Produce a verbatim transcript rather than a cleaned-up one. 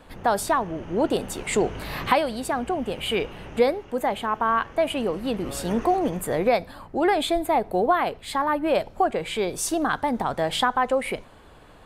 到下午五点结束。还有一项重点是，人不在沙巴，但是有意履行公民责任，无论身在国外、沙拉越或者是西马半岛的沙巴州选。